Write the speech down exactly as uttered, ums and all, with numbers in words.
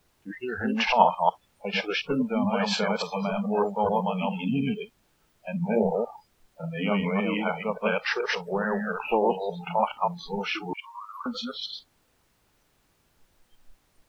You hear him talk. I should have stood down myself as a man worth all the money he needed, and more, and the young lady having up that trip of wearing her clothes and talking as though she was a princess.